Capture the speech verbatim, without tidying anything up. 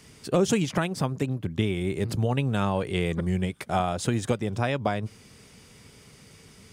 Oh, so he's trying something today. It's morning now in Munich. Uh, so he's got the entire bind.